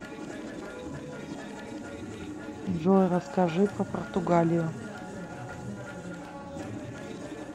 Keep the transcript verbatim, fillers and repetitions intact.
джой расскажи про португалию